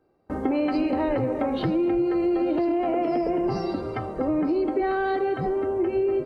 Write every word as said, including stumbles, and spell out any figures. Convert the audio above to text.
मेरी हर खुशी है तू ही प्यार तू ही